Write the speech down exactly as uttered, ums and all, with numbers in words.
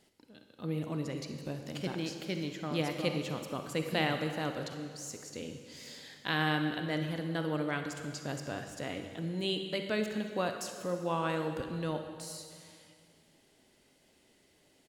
I mean, on his eighteenth birthday. Kidney, fact. kidney transplant. Yeah, kidney transplant. Because they failed. They failed by the time he was sixteen. Um, and then he had another one around his twenty-first birthday. And the, they both kind of worked for a while, but not